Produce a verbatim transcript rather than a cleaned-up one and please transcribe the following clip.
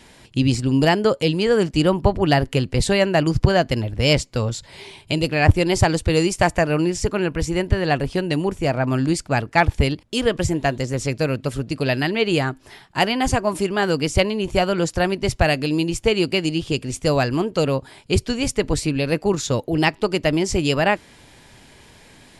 y vislumbrando el miedo del tirón popular que el P S O E andaluz pueda tener de estos. En declaraciones a los periodistas tras reunirse con el presidente de la región de Murcia, Ramón Luis Valcárcel, y representantes del sector hortofrutícola en Almería, Arenas ha confirmado que se han iniciado los trámites para que el ministerio que dirige Cristóbal Montoro estudie este posible recurso, un acto que también se llevará